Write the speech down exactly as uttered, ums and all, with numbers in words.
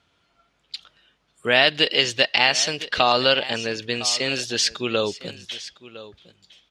Red is the accent color and has been since the school opened.